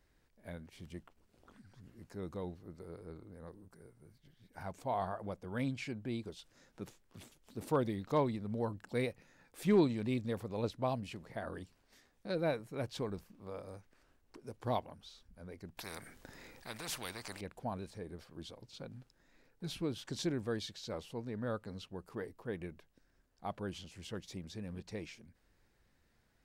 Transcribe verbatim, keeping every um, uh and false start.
and should you go, uh, you know, how far, what the range should be, because the, the further you go, you, the more fuel you need, and therefore the less bombs you carry. Uh, that that sort of uh, the problems, and they could, and this way they could get quantitative results. And this was considered very successful. The Americans were crea created operations research teams in imitation.